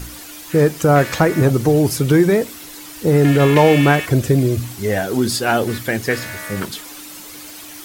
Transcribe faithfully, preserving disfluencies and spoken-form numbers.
that uh, Clayton had the balls to do that, and a long mark continued. Yeah, it was uh, it was a fantastic performance.